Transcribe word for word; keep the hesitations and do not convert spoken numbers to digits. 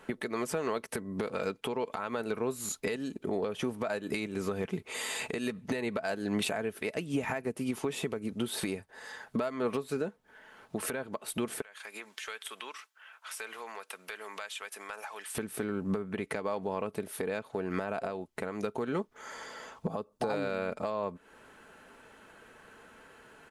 كده مثلا، واكتب طرق عمل الرز ال، واشوف بقى الايه اللي ظاهر لي، اللبناني بقى، اللي مش عارف ايه، اي حاجه تيجي في وشي بجيب دوس فيها. بعمل الرز ده. وفراخ بقى، صدور فراخ، اجيب شويه صدور، اغسلهم واتبلهم بقى شويه الملح والفلفل والبابريكا بقى وبهارات الفراخ والمرقه والكلام ده كله. واحط اه, معلم. آه